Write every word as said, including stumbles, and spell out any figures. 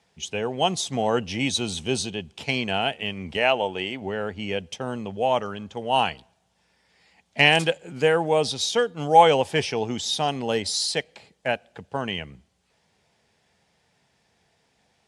There once more, Jesus visited Cana in Galilee, where he had turned the water into wine. And there was a certain royal official whose son lay sick at Capernaum.